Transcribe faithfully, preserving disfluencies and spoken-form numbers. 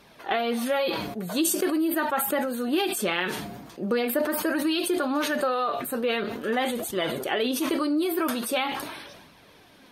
że jeśli tego nie zapasteryzujecie, bo jak zapasteryzujecie, to może to sobie leżeć, leżeć, ale jeśli tego nie zrobicie,